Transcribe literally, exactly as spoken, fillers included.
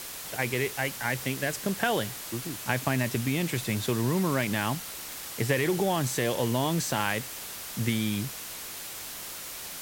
I get it. I, I think that's compelling. Mm-hmm. I find that to be interesting. So the rumor right now is that it'll go on sale alongside the